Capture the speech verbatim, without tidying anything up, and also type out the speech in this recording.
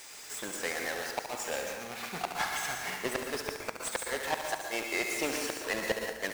consistency in their responses. Is it just, it seems so indifferent